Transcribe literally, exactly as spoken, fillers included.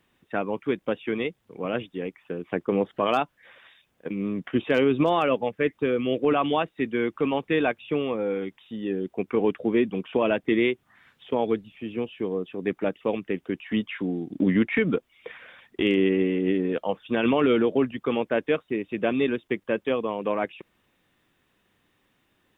c'est avant tout être passionné. Voilà, je dirais que ça, ça commence par là. Euh, plus sérieusement, alors en fait, euh, mon rôle à moi, c'est de commenter l'action euh, qui euh, qu'on peut retrouver, donc soit à la télé, soit en rediffusion sur sur des plateformes telles que Twitch ou, ou YouTube. Et en, finalement, le, le rôle du commentateur, c'est, c'est d'amener le spectateur dans, dans l'action.